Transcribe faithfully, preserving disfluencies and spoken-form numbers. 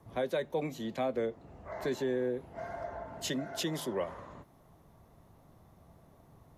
还在攻击他的这些亲亲属了。